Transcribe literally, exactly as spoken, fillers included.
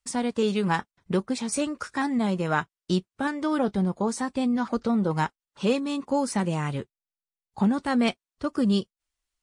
されているが、ろくしゃせん区間内では、一般道路との交差点のほとんどが平面交差である。このため、特に、